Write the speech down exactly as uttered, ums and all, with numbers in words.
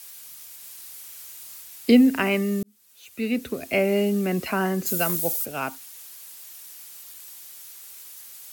in einen spirituellen, mentalen Zusammenbruch geraten.